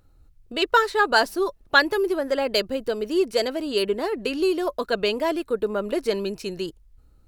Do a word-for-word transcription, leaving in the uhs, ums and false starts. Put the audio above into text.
Bipasha boss పంతొమ్మిది వందల డబ్బై తొమ్మిది జనవరి ఏడున ఢిల్లీలో ఒక బెంగాలీ కుటుంబంలో జన్మించింది.